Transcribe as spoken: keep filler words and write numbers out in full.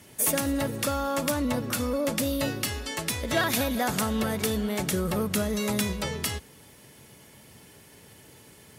सन कवन खूबी रहेला हमरे में डूबल।